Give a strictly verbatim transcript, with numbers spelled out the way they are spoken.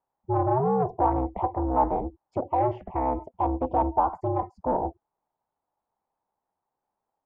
Maloney was born in Peckham, London, to Irish parents and began boxing at school.